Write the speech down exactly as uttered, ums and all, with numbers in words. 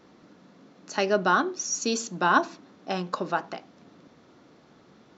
Tigerbalm Sitz Bath and Convatec